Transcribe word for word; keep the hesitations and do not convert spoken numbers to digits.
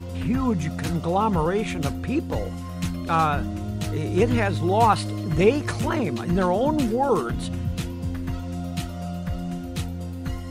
huge conglomeration of people. Uh, it has lost, they claim, in their own words,